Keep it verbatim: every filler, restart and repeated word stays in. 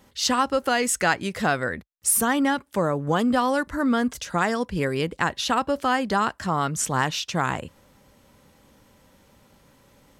Shopify's got you covered. Sign up for a one dollar per month trial period at shopify.com slash try.